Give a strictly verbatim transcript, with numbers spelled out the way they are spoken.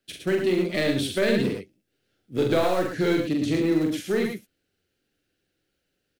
printing and spending, the dollar could continue its free